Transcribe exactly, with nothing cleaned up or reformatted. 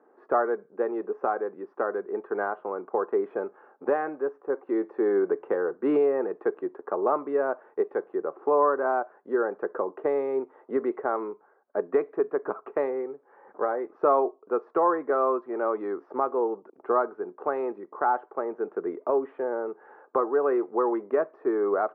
started, then you decided you started international importation. Then this took you to the Caribbean, it took you to Colombia, it took you to Florida, you're into cocaine, you become addicted to cocaine, right? So the story goes, you know, you smuggled drugs in planes, you crashed planes into the ocean, but really where we get to after